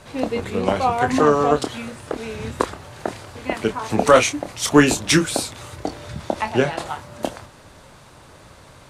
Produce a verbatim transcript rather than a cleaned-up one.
To the juice nice bar, picture. More fresh juice, please. Get some fresh squeezed juice. I yeah.